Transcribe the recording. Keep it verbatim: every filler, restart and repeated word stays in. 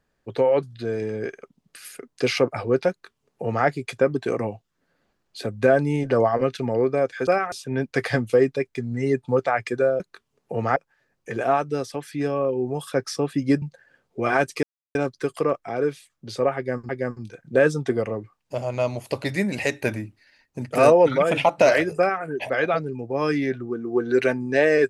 وتقعد آه، ف- تشرب قهوتك ومعاك الكتاب بتقراه. صدقني لو عملت الموضوع ده هتحس ان انت كان فايتك كمية متعة كده، ومعاك القعدة صافية ومخك صافي جدا، وقاعد كده بتقرأ. عارف بصراحة جامدة جامدة، لازم تجربها. احنا مفتقدين الحتة دي. انت اه عارف والله، حتى. بعيد بقى عن بعيد عن الموبايل وال... والرنات